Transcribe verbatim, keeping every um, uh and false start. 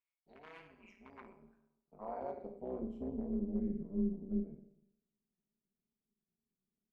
I was wrong. I had to find some other way to earn a living.